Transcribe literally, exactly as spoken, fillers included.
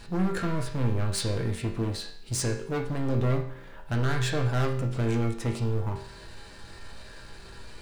"Will you come with me, young sir, if you please?" he said, opening the door, "and I shall have the pleasure of taking you home."